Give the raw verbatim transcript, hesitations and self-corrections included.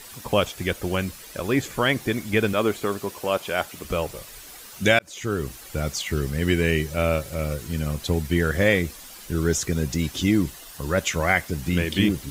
clutch to get the win. At least Frank didn't get another cervical clutch after the bell, though. That's true. That's true. Maybe they, uh, uh, you know, told Veer, hey, you're risking a D Q, a retroactive D Q. Maybe.